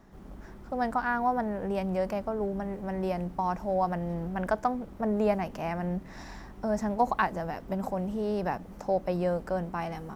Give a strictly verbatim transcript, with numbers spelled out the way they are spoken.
คือมันก็อ้างว่ามันเรียนเยอะแกก็รู้มันมันเรียนปอโทมันมันก็ต้องมันเรียนไหนแกมันเออฉันก็อาจจะแบบเป็นคนที่แบบโทรไปเยอะเกินไปแหละ